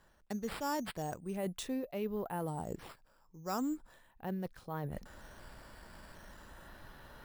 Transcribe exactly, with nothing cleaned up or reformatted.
And besides that, we had two able allies, rum and the climate.